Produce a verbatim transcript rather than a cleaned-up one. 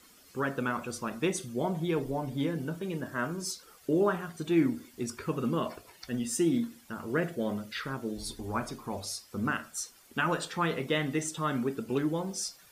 spread them out just like this. One here, one here, nothing in the hands. All I have to do is cover them up, and you see that red one travels right across the mat. Now let's try it again, this time with the blue ones.